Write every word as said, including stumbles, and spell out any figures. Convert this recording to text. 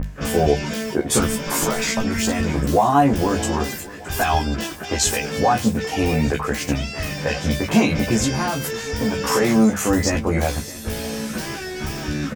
Full sort of fresh understanding of why Wordsworth found his faith, why he became the Christian that he became. Because you have, in the Prelude, for example, you have